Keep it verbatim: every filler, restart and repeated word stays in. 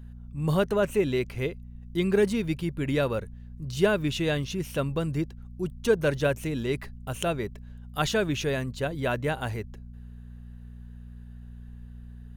महत्त्वाचे लेख हे, इंग्रजी विकिपीडियावर ज्या विषयांशी संबंधित उच्च दर्जाचे लेख असावेत अशा विषयांच्या याद्या आहेत.